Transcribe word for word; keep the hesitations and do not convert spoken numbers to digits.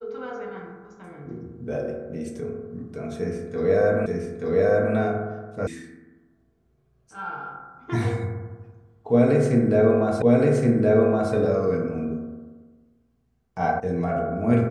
Tú vas ganando, justamente. Dale, listo. Entonces te voy a dar, te voy a dar una... Ah. ¿Cuál es el lago más, cuál es el lago más salado del mundo? A, el Mar Muerto.